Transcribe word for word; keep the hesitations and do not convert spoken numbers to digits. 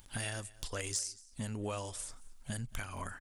I have place and wealth and power.